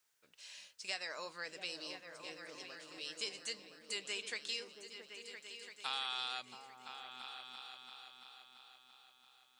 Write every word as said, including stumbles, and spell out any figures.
together over the baby. It really worked for me. Did, did, did they trick you? Um...